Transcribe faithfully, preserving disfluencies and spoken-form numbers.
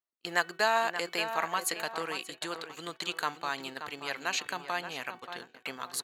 Иногда, Иногда это информация, которая идет внутри компании. Например, в нашей компании я работаю напрямую с